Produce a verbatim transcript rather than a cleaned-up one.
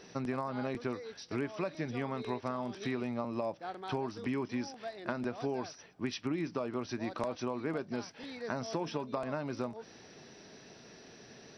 denominator, reflecting human profound feeling and love towards beauties and the force which breeds diversity, cultural vividness, and social dynamism